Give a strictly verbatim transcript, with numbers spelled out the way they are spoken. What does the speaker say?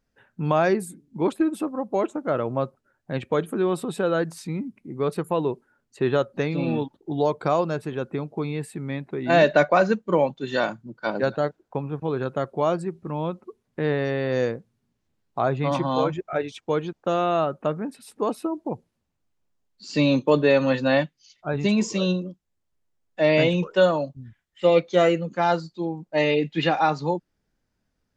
Mas gostei da sua proposta, cara. Uma, a gente pode fazer uma sociedade sim, igual você falou. Você já tem Sim. o, o local, né? Você já tem um conhecimento É, aí. tá quase pronto já, no Já caso. tá, como você falou, já tá quase pronto. É, a gente Aham. pode, a gente pode tá, tá vendo essa situação, pô. Sim, podemos, né? A gente, Sim, sim. a É, gente pode. então. Só que aí, no caso, tu, é, tu já as roupas.